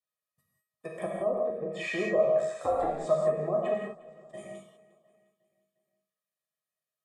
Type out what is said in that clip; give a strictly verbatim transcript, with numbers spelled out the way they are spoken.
The penultimate shoebox contains something much more interesting.